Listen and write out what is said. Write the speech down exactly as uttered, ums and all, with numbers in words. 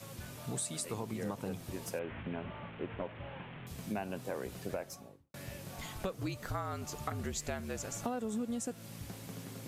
Musí z toho být zmatený. Ale rozhodně se